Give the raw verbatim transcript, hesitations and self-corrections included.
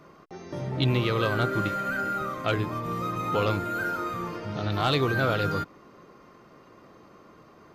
இன்னைக்கு எவ்வளோ வேணா குடி, அழு, புலம்பு, ஆனால் நாளைக்கு ஒழுங்காக வேலையை பார்க்கும்.